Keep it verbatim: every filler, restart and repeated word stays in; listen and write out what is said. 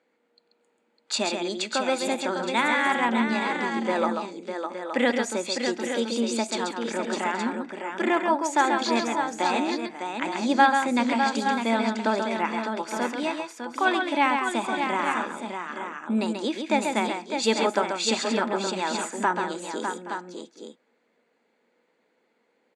Červíčkovi se to náramně líbilo, proto se vždycky, když začal program, prokousal dřevo ven a díval se na každý film tolikrát po sobě, kolikrát se hrál. Nedivte se, že potom všechno uměl z paměti.